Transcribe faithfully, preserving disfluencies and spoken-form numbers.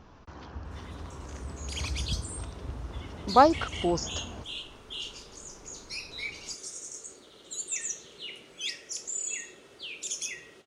Байк-пост.